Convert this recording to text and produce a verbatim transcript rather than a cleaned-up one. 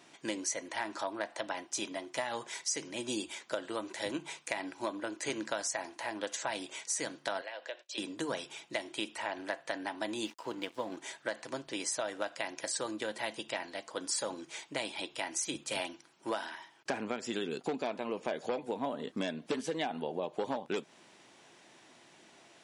หนึ่งเส้นทางของรัฐบาลจีนดังกล่าวซึ่งในนี้ก็รวมถึงการร่วมลงทุนก่อสร้างทางรถไฟเชื่อมต่อลาวกับจีนด้วยดังที่ท่านรัตนมณีคุณในวงศ์รัฐมนตรีซอยว่าการกระทรวงโยธาธิการและขนส่งได้ให้การชี้แจงว่าการวางสิเหลือโครงการทางรถไฟของพวกเฮานี่แม่นเป็นสัญญาณบอกว่าพวกเฮาเริ่ม